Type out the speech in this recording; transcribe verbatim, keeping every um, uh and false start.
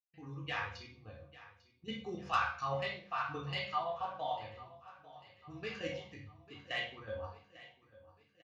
กูรู้ทุกอย่างในชีวิตมึงเลยนี่กูฝากเขาให้ฝากมึงให้เขาเขาบอกอย่างนี้มึงไม่เคยคิดถึงจิตใจกูเลยวะ